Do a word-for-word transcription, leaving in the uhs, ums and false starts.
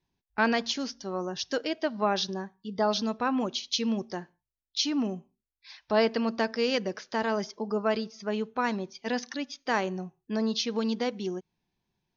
Она чувствовала, что это важно и должно помочь чему-то. Чему? Поэтому так и эдак старалась уговорить свою память раскрыть тайну, но ничего не добилась.